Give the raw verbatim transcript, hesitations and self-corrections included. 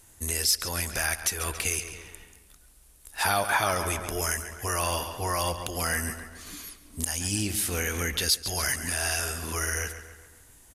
is going back to, okay, how how are we born? We're all we're all born naive. We're we're just born. Uh, we're